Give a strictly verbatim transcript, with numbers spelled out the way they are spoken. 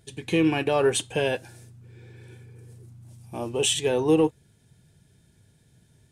She became my daughter's pet, uh, but she's got a little